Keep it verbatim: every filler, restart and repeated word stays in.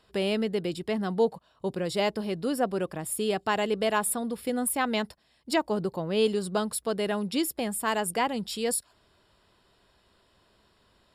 P M D B de Pernambuco, o projeto reduz a burocracia para a liberação do financiamento. De acordo com ele, os bancos poderão dispensar as garantias